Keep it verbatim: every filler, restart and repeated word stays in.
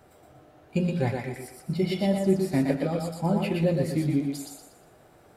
In practice, just as with Santa Claus, all children receive gifts.